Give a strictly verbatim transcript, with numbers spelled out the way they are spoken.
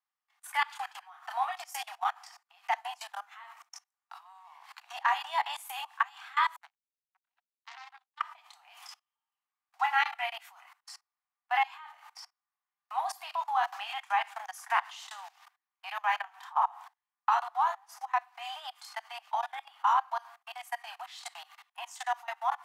Scratch what you want. The moment you say you want, that means you don't have it. Oh, okay. The idea is saying, I have it. And I will tap into it when I'm ready for it. But I have it. Most people who have made it right from the scratch to, you know, right on top, are the ones who have believed that they already are what it is that they wish to be, instead of I want